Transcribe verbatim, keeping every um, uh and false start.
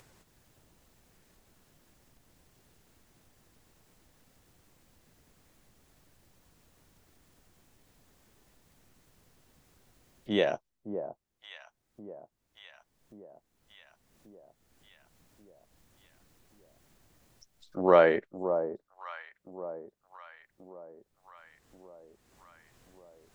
Yeah. Yeah. Yeah. Yeah. Yeah. Yeah. Yeah. Yeah. Yeah. Yeah. Yeah. Yeah. Right, right, right, right, right, right, right, right, right, right.